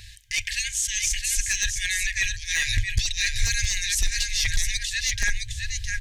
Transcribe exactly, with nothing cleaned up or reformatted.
ekran sayısı kadar önemli bir olay var. Bu kahramanları savaşa çıkarmak üzere çıkarmak üzereyken